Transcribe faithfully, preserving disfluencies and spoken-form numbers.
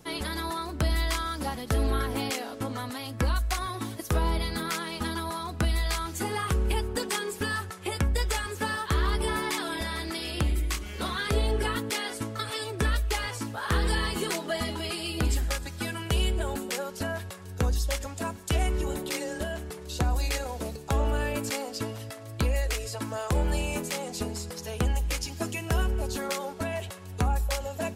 And I won't be long, gotta do my hair, put my makeup on. It's Friday night and I won't be long till I hit the dance floor, hit the dance floor. I got all I need. No, I ain't got cash, I ain't got cash, but I got you, baby. You're perfect, you don't need no filter. Gorgeous, make them top ten, you a killer. Shower you with all my attention. Yeah, these are my only intentions. Stay in the kitchen cooking up, got your own bread. Heart full of